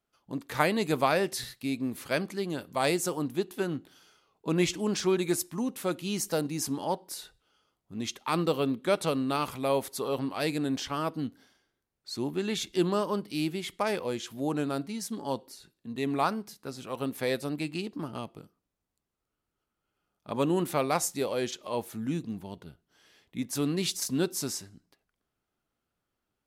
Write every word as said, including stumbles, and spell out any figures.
und keine Gewalt gegen Fremdlinge, Waise und Witwen und nicht unschuldiges Blut vergießt an diesem Ort und nicht anderen Göttern nachlauft zu eurem eigenen Schaden, so will ich immer und ewig bei euch wohnen an diesem Ort, in dem Land, das ich euren Vätern gegeben habe. Aber nun verlasst ihr euch auf Lügenworte, die zu nichts Nütze sind.